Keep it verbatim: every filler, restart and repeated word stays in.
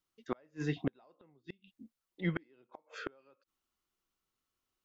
weil sie sich mit lauter Musik über ihre Kopfhörer